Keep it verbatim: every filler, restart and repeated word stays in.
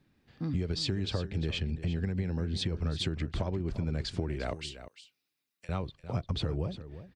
Mm. You have a serious heart condition, and you're going to be in emergency open heart surgery probably within the next forty-eight hours. And I was, what? I'm sorry, what?